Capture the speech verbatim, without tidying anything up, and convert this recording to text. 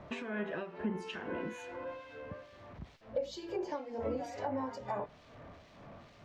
shortage of Prince Charmings. If she can tell me the least amount about